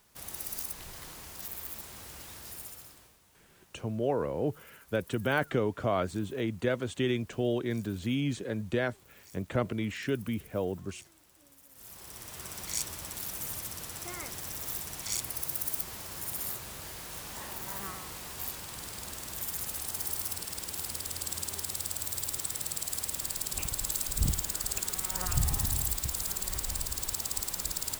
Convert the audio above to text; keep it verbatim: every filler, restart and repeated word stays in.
Tomorrow, that tobacco causes a devastating toll in disease and death, and companies should be held responsible.